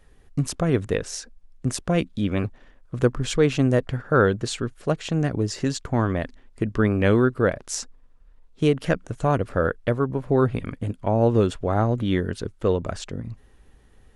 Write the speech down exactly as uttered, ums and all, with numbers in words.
In spite of this, in spite even of the persuasion that to her this reflection that was his torment could bring no regrets, he had kept the thought of her ever before him in all those wild years of filibustering.